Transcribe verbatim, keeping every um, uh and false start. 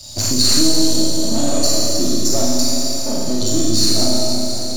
A funció utilitzant per perjudicar